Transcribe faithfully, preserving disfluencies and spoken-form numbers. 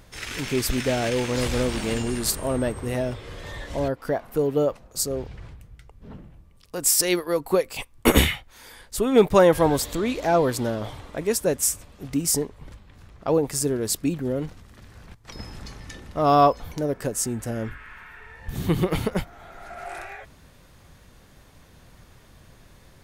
in case we die over and over and over again. We just automatically have all our crap filled up. So let's save it real quick. So we've been playing for almost three hours now. I guess that's decent. I wouldn't consider it a speed run. Oh, another cutscene time.